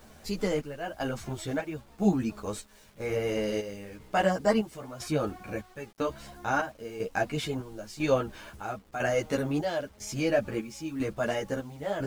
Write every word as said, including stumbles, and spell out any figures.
cite declarar a los funcionarios públicos eh, para dar información respecto a eh, aquella inundación, a, para determinar si era previsible, para determinar